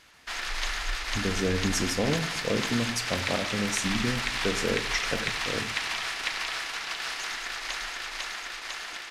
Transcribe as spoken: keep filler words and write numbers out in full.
In derselben Saison sollten noch zwei weitere Siege auf derselben Strecke folgen.